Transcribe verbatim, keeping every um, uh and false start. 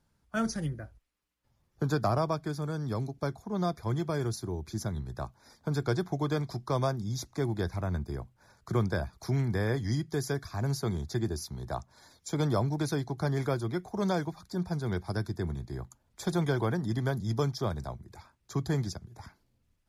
화영찬입니다. 현재 나라 밖에서는 영국발 코로나 변이 바이러스로 비상입니다. 현재까지 보고된 국가만 이십 개국에 달하는데요. 그런데 국내에 유입됐을 가능성이 제기됐습니다. 최근 영국에서 입국한 일가족이 코로나십구 확진 판정을 받았기 때문인데요. 최종 결과는 이르면 이번 주 안에 나옵니다. 조태인 기자입니다.